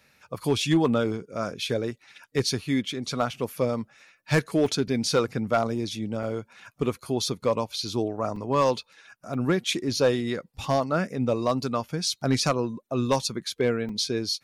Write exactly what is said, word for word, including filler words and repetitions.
Of course, you will know, uh, Shelley, it's a huge international firm headquartered in Silicon Valley, as you know, but of course have got offices all around the world. And Rich is a partner in the London office, and he's had a, a lot of experiences